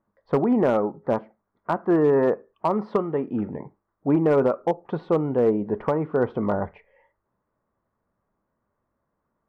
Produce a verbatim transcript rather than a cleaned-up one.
So we know that at the on Sunday evening, we know that up to Sunday, the twenty-first of March,